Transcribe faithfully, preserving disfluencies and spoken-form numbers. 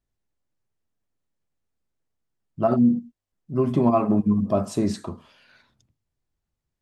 L'al- L'ultimo album pazzesco.